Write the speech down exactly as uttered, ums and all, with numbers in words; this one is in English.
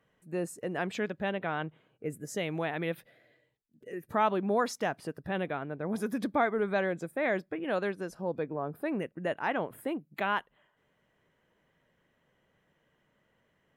This, and I'm sure the Pentagon is the same way. I mean, if it's probably more steps at the Pentagon than there was at the Department of Veterans Affairs, but you know, there's this whole big long thing that that I don't think got